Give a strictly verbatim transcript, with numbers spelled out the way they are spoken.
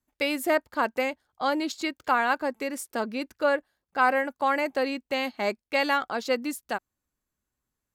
PayZapp खातें अनिश्चित काळा खातीर स्थगीत कर कारण कोणे तरी तें हॅक केलां अशें दिसता.